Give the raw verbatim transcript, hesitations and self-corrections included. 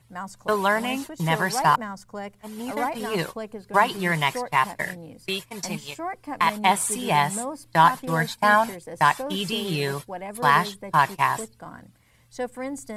mouse click. The learning never stops. Right mouse click, and neither right do you. Write your next chapter. Be continued at s c s dot georgetown dot e d u slash podcast. So, for instance,